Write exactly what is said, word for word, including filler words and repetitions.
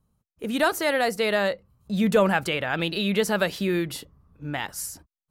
If you don't standardize data, you don't have data. I mean, you just have a huge mess.